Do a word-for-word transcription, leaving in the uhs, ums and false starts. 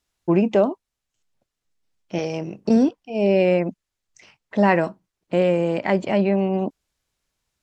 purito. eh, y eh, claro, eh, hay, hay un,